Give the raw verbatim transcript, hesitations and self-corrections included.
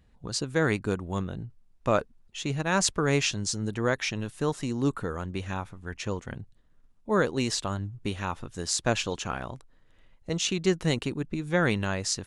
was a very good woman, but she had aspirations in the direction of filthy lucre on behalf of her children, or at least on behalf of this special child, and she did think it would be very nice if